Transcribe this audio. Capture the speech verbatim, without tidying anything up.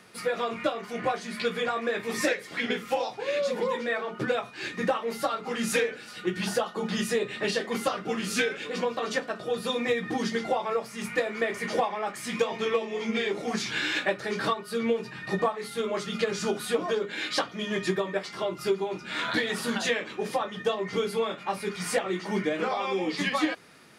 Faire un dingue, faut pas juste lever la main, faut s'exprimer fort. J'ai vu des mères en pleurs, des darons alcoolisés, et puis Sarko glissé, échec au sale policier. Et je m'entends dire t'as trop zoné, bouge. Mais croire en leur système mec, c'est croire en l'accident de l'homme au nez rouge. Être un grand de ce monde, trop paresseux, moi je vis qu'un jour sur deux. Chaque minute je gamberge trente secondes. Paix et soutien aux familles dans le besoin, à ceux qui serrent les coudes, hermano.